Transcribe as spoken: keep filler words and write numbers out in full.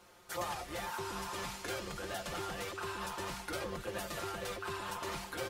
Club, yeah. Girl, look at that body. Girl, look at that body. Girl,